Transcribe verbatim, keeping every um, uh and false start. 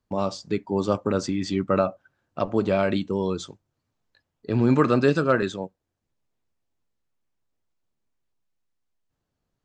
más de cosas, por así decir, para apoyar y todo eso. Es muy importante destacar eso.